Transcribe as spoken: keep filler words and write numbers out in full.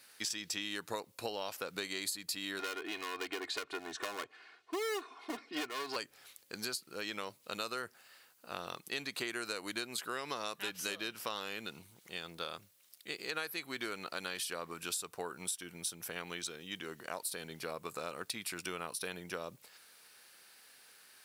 A C T or pro- pull off that big A C T or that, you know, they get accepted in these calls. Like, whoo, you know, it's like, and just, uh, you know, another uh, indicator that we didn't screw them up. They, they did fine. And, and, uh, and I think we do a, a nice job of just supporting students and families. And you do an outstanding job of that. Our teachers do an outstanding job.